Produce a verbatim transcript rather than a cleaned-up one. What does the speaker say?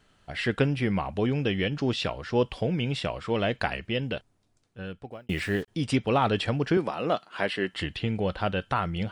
啊，是根据马伯庸的原著小说同名小说来改编的。呃，不管你是一集不落的全部追完了，还是只听过他的大名